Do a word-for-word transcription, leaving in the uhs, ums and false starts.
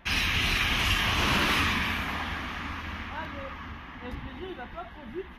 Allez, excusez, il va pas trop vite.